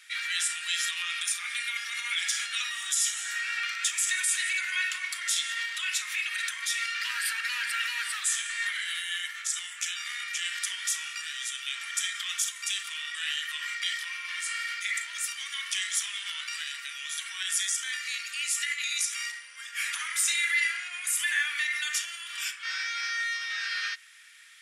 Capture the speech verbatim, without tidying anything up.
I'm serious, man, I make no joke.